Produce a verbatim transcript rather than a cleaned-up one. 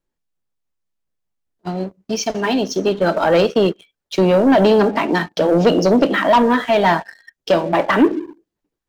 Ừ, đi xe máy thì chị đi được. Ở đấy thì chủ yếu là đi ngắm cảnh à, kiểu vịnh giống vịnh Hạ Long á, hay là kiểu bãi tắm?